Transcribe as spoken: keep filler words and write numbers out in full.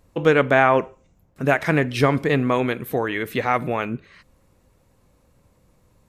A little bit about that kind of jump in moment for you, if you have one.